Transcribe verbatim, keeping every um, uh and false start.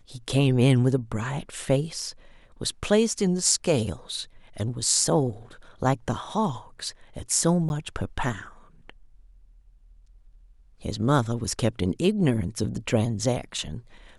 He came in with a bright face, was placed in the scales, and was sold like the hogs at so much per pound. His mother was kept in ignorance of the transaction,